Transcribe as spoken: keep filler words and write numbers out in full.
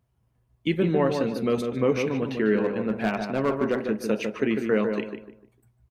Even Morrison's most emotional material in the past never projected such pretty frailty.